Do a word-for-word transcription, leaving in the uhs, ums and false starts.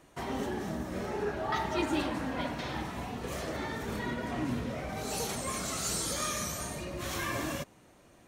继续。